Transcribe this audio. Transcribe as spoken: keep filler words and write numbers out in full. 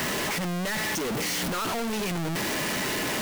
connected, not only in